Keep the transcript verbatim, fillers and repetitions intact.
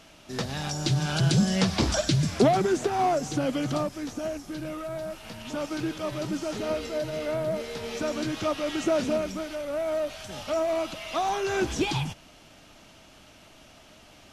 What is that? Seven coffees, ten for the rap. Seven coffees, ten for the rap. Seven coffees, ten for the rap. All it.